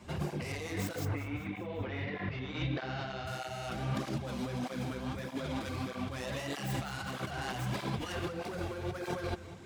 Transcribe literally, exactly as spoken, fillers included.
Es así, pobrecita. Mueve, mueve, mueve, mueve, mueve, mueve las patas. Mueve, mueve, mueve, mueve, mueve.